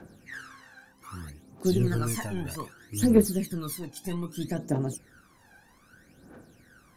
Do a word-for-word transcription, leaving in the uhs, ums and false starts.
これでもなんか、うん、そう、作業してた人のそう起点も聞いたって話。